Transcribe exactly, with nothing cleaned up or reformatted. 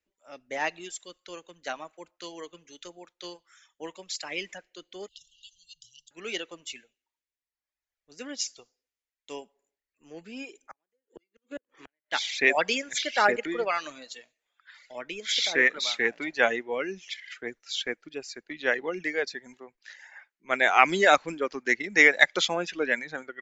Bag use করতো, ওরকম জামা পরতো, ওরকম জুতো পরতো, ওরকম স্টাইল থাকতো, তোর গুলো এরকম ছিল। বুঝতে পেরেছিস তো? তো মুভি সে অডিয়েন্সকে সে টার্গেট তুই করে বানানো হয়েছে, অডিয়েন্সকে সে টার্গেট করে সে বানানো তুই হয়েছে। যাই বল, সে সে তুই যা- সে তুই যাই বল ঠিক আছে, কিন্তু মানে আমি এখন যত দেখি দেখে একটা সময় ছিল জানিস, আমি তোকে